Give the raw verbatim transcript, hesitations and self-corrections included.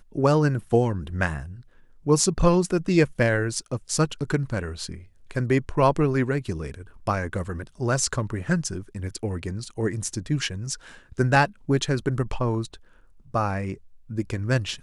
well-informed man will suppose that the affairs of such a confederacy can be properly regulated by a government less comprehensive in its organs or institutions than that which has been proposed by the convention.